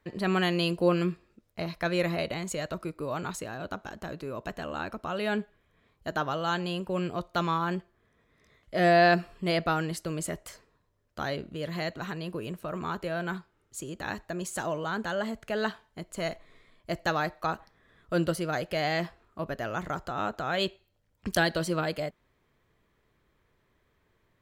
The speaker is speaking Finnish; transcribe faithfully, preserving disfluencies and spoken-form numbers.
semmoinen niin kuin ehkä virheiden sietokyky on asia, jota täytyy opetella aika paljon. Ja tavallaan niin kuin ottamaan öö, ne epäonnistumiset tai virheet vähän niin kuin informaationa siitä, että missä ollaan tällä hetkellä. Että se, että vaikka on tosi vaikea opetella rataa tai, tai tosi vaikea